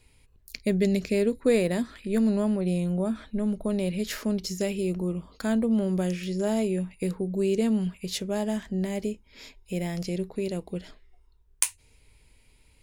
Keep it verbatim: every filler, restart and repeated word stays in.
Ebinika erikwera y'omunwa muraingwa n'omukono eriho ekifundikizo ahaiguru kandi omu mbaju zaayo ehugwiremu ekibara nari erangi erikwiragura.